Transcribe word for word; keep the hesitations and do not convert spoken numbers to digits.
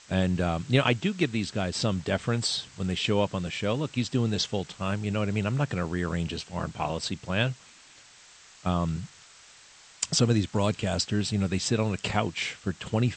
And, um, you know, I do give these guys some deference when they show up on the show. Look, he's doing this full time. You know what I mean? I'm not going to rearrange his foreign policy plan. Um, some of these broadcasters, you know, they sit on a couch for twenty